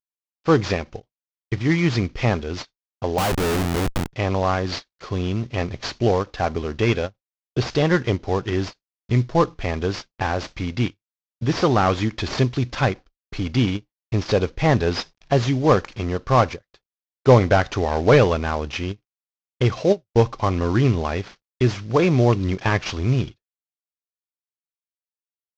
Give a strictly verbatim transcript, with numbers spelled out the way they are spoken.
For example, if you're using Pandas, a library made to analyze, clean, and explore tabular data, the standard import is import pandas as P D. This allows you to simply type P D instead of pandas as you work in your project. Going back to our whale analogy, a whole book on marine life is way more than you actually need.